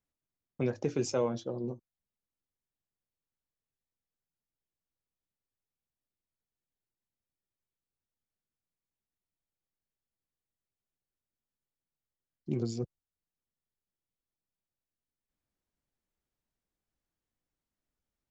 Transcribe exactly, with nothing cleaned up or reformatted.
ونحتفل سوا إن شاء الله. بالظبط.